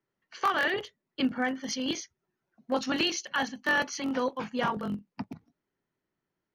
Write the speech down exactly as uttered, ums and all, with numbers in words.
"Followed" in parentheses was released as the third single of the album.